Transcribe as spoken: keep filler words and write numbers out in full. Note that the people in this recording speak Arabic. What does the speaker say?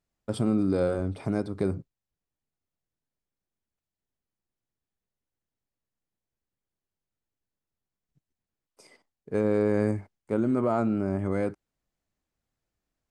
عشان الامتحانات وكده. آه، اتكلمنا بقى عن هوايات.